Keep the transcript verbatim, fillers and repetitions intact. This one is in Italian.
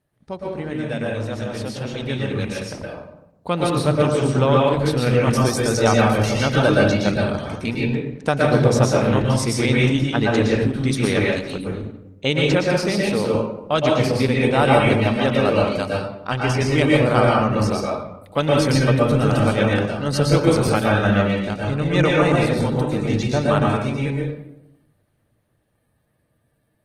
Poco prima di dare l'esame sui social media all'università. Quando ho scoperto il suo blog sono rimasto estasiato e affascinato dalla digital marketing, tanto che ho passato le notti seguenti a leggere tutti i suoi articoli. E in un certo senso, oggi posso dire che Dario mi ha cambiato la vita, anche se lui ancora non lo sa. Quando mi sono imbattuto nella varietà, non sapevo cosa fare nella mia vita e non mi ero mai reso conto che il digital marketing